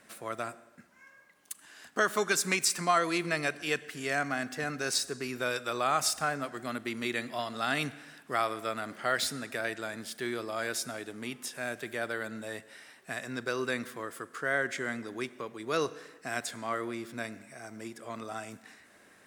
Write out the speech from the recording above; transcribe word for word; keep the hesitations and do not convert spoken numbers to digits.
for that. Prayer Focus meets tomorrow evening at eight p.m. I intend this to be the, the last time that we're going to be meeting online rather than in person. The guidelines do allow us now to meet uh, together in the uh, in the building for, for prayer during the week, but we will uh, tomorrow evening uh, meet online.